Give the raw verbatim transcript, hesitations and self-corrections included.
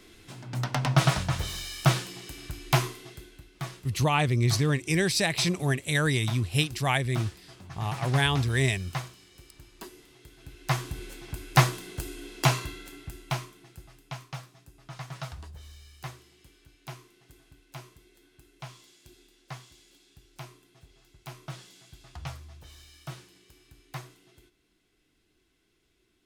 Driving, is there an intersection or an area you hate driving uh, around or in?